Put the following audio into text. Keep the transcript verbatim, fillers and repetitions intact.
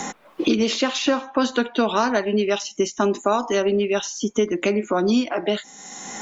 Il est chercheur post-doctoral à l'université Stanford et à l'université de Californie à Berkeley.